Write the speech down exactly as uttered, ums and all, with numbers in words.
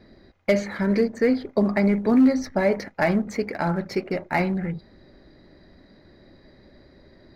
Es handelt sich um eine bundesweit einzigartige Einrichtung.